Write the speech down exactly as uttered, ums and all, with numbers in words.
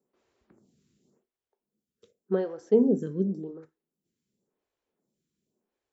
моего сына зовут дима